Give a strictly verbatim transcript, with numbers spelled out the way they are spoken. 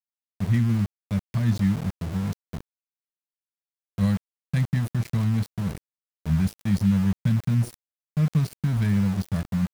but He will baptize you of the Holy Spirit. Lord, thank you for showing us the way. In this season of repentance, help us to avail of the sacrament